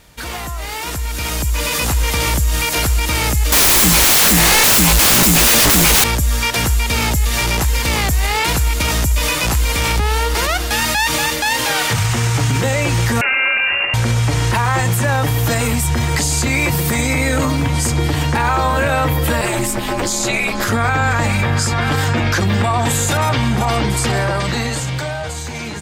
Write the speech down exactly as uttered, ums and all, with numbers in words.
She cries. Come on, someone tell this.